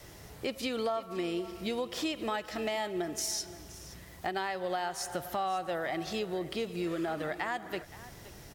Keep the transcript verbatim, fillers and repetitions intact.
If you love me, you will keep my commandments, and I will ask the Father, and he will give you another advocate